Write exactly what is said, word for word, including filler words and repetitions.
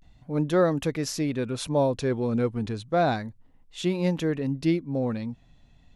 When Durham took his seat at a small table and opened his bag, she entered in deep mourning.